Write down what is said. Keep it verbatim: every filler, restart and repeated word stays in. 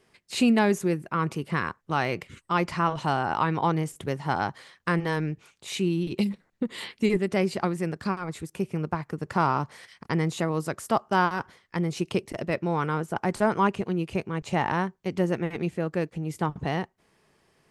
she knows with Auntie Kat, like I tell her, I'm honest with her. And um, she, the other day, she, I was in the car and she was kicking the back of the car. And then Cheryl was like, stop that. And then she kicked it a bit more. And I was like, I don't like it when you kick my chair. It doesn't make me feel good. Can you stop it?